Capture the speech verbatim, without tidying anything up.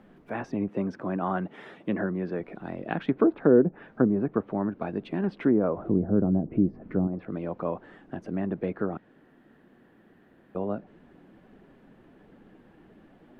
fascinating things going on in her music. I actually first heard her music performed by the Janus Trio, who we heard on that piece, Drawings from Mayoko. That's Amanda Baker on viola,